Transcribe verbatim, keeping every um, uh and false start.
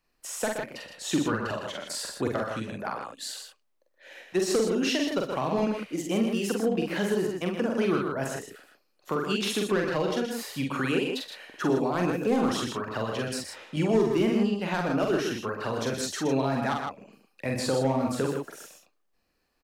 Second, superintelligence with our human values. This solution to the problem is infeasible because it is infinitely regressive. For each superintelligence you create to align the former superintelligence, you will then need to have another superintelligence to align that one, and so on and so forth.